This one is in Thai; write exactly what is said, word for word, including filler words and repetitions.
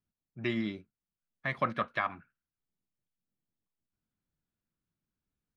ดีให้คนจดจำ